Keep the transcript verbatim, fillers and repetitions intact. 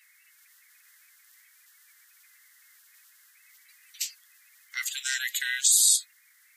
After that occurs